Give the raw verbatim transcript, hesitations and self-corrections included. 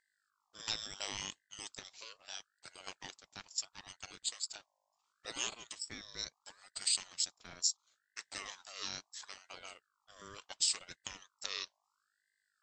nella liturgia della parte tradicional católica. Recuerdo que fue muchos años atrás y que hoy en día, sin embargo, no exorbitante